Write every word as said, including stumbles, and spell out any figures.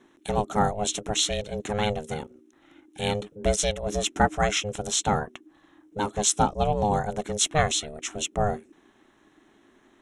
Amilcar was to proceed in command of them, and, busied with his preparation for the start, Malchus thought little more of the conspiracy which was brewing.